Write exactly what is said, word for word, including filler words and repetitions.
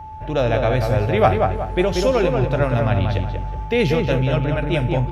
de la cabeza del rival, pero solo le mostraron la amarilla. Tello terminó el primer tiempo